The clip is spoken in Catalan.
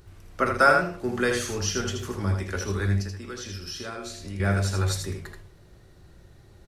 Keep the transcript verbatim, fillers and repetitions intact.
Per tant, compleix funcions informàtiques, organitzatives i socials lligades a les TIC.